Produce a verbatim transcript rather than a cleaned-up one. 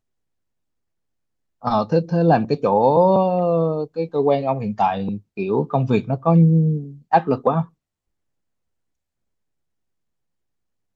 Ờ, thế thế làm cái chỗ cái cơ quan ông hiện tại kiểu công việc nó có áp lực quá không?